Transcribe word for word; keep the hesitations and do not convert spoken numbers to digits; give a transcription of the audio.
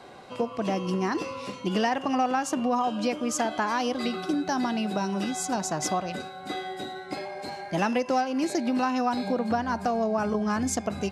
Pedagingan digelar pengelola sebuah objek wisata air di Kintamani, Bangli, Selasa sore. Dalam ritual ini sejumlah hewan kurban atau wewalungan seperti